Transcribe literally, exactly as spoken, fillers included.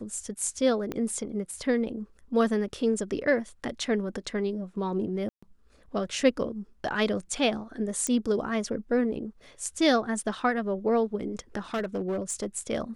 stood still an instant in its turning, more than the kings of the earth that turned with the turning of Malmy mill, while trickled the idle tail, and the sea-blue eyes were burning. Still as the heart of a whirlwind, the heart of the world stood still.